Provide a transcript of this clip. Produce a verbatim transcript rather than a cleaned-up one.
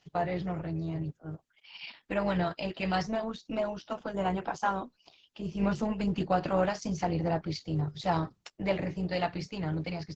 los padres nos reñían y todo. Pero bueno, el que más me, gust me gustó fue el del año pasado, que hicimos un veinticuatro horas sin salir de la piscina, o sea, del recinto de la piscina, no tenías que